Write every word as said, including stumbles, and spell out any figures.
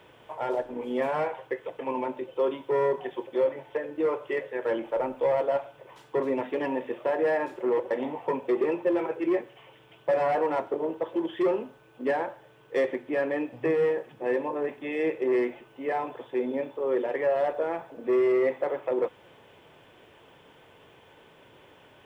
a la comunidad respecto a este monumento histórico que sufrió el incendio es que se realizarán todas las coordinaciones necesarias entre los organismos competentes en la materia para dar una pronta solución. Ya efectivamente sabemos de que eh, existía un procedimiento de larga data de esta restauración